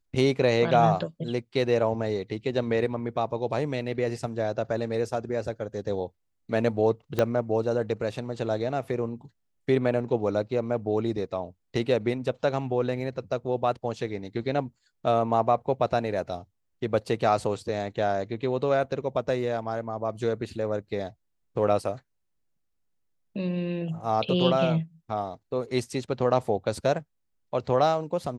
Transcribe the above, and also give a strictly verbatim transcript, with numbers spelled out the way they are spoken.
ठीक रहेगा। वरना तो फिर। लिख के दे रहा हूँ मैं ये, ठीक है। जब मेरे मम्मी पापा को भाई मैंने भी ऐसे समझाया था, पहले मेरे साथ भी ऐसा करते थे वो। मैंने बहुत, जब मैं बहुत ज़्यादा डिप्रेशन में चला गया ना, फिर उनको, फिर मैंने उनको बोला कि अब मैं बोल ही देता हूँ, ठीक है। बिन जब तक हम बोलेंगे नहीं तब तक वो बात पहुँचेगी नहीं, क्योंकि ना अ, माँ बाप को पता नहीं रहता कि बच्चे क्या सोचते हैं क्या है, क्योंकि वो तो यार तेरे को पता ही है हमारे माँ बाप जो है पिछले वर्ग के हैं थोड़ा सा। हम्म हाँ तो थोड़ा, ठीक है। हाँ तो इस चीज़ पे थोड़ा फोकस कर, और थोड़ा उनको सम